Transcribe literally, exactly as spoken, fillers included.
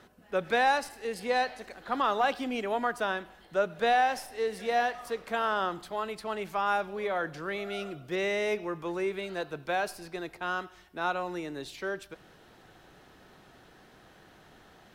The best is yet to come. Come on, like you mean it. One more time. The best is yet to come. twenty twenty-five, we are dreaming big. We're believing that the best is going to come, not only in this church, but